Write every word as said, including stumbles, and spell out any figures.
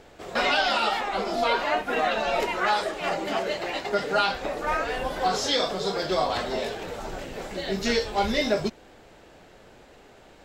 Pepra, I see a person by door idea. It's on in the